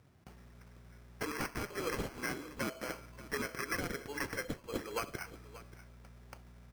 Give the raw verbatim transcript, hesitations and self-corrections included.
El desarrollo regional data de la Primera República Checoslovaca.